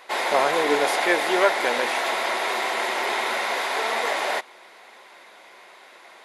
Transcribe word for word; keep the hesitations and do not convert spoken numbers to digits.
Aha, někdo dneska jezdí vlakem ještě.